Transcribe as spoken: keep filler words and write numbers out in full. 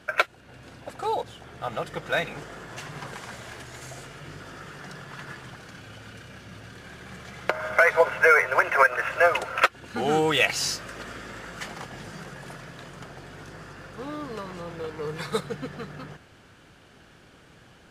Of course, I'm not complaining. Grace wants to do it in the winter when there's snow. Oh, yes. Oh, no, no, no, no, no.